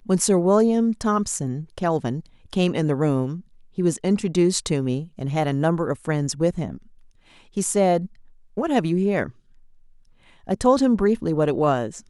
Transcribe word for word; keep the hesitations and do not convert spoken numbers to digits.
When Sir William Thompson Kelvin came in the room, he was introduced to me and had a number of friends with him. He said, "What have you here?" I told him briefly what it was.